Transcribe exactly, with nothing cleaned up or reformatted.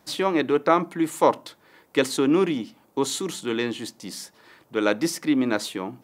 est d'autant plus forte qu'elle se nourrit aux sources de l'injustice, de la discrimination